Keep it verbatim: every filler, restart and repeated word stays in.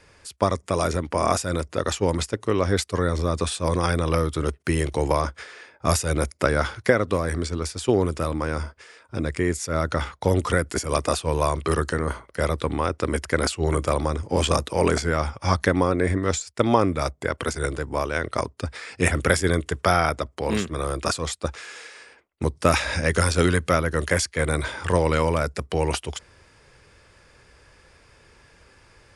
spartalaisempaa asennetta, joka Suomesta kyllä historian saatossa on aina löytynyt piinkovaa asennetta ja kertoa ihmisille se suunnitelma ja ainakin itse aika konkreettisella tasolla on pyrkinyt kertomaan, että mitkä ne suunnitelman osat olisi ja hakemaan niihin myös sitten mandaattia presidentinvaalien kautta. Eihän presidentti päätä puolustusmenojen mm. tasosta, mutta eiköhän se ylipäällikön keskeinen rooli ole, että puolustuksen